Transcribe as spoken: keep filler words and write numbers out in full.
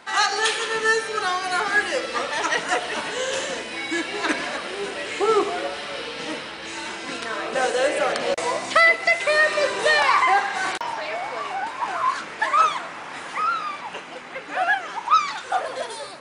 I listen to this one, I want to hurt him. No, those aren't his. Turn the cameras back!